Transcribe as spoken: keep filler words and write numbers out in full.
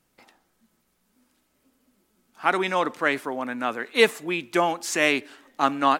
How do we know to pray for one another if we don't say, I'm not